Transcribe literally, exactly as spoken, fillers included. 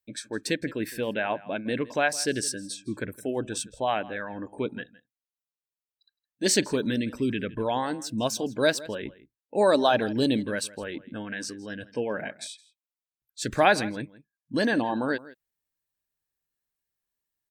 were typically filled out by middle-class citizens who could afford to supply their own equipment. This equipment included a bronze, muscled breastplate or a lighter linen breastplate known as a linothorax. Surprisingly, linen armor